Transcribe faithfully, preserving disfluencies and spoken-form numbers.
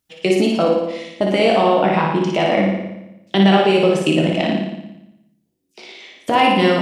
It gives me hope that they all are happy together and that I'll be able to see them again. Side note,